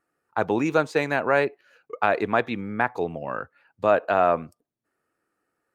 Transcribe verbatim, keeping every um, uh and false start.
I believe I'm saying that right. Uh, it might be Macklemore, but um,